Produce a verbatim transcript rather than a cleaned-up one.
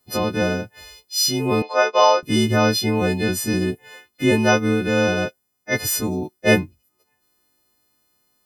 走的新闻快报，第一条新闻就是 B M W 的 X 五 M